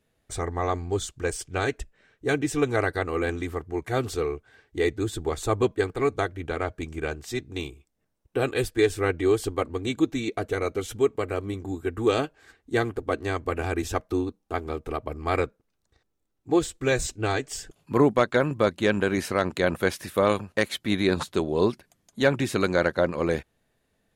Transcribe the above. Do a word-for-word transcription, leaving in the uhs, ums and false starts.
pasar malam Most Blessed Night yang diselenggarakan oleh Liverpool Council, yaitu sebuah suburb yang terletak di daerah pinggiran Sydney. Dan S B S Radio sempat mengikuti acara tersebut pada minggu kedua, yang tepatnya pada hari Sabtu tanggal delapan Maret. Most Blessed Nights merupakan bagian dari serangkaian festival Experience the World yang diselenggarakan oleh